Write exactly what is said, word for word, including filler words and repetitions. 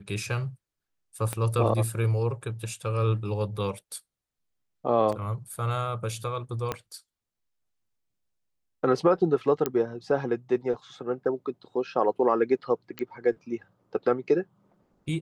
ابلكيشن. ففلاتر دي اه فريم ورك بتشتغل بلغة دارت. اه تمام، فانا بشتغل بدارت. انا سمعت ان فلاتر بيسهل الدنيا، خصوصا ان انت ممكن تخش على طول على جيت هاب تجيب حاجات ليها. انت بتعمل كده؟ في